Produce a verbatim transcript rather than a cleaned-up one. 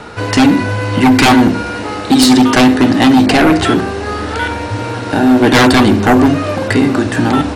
thing. You can easily type in any character uh, without any problem. Okay, good to know.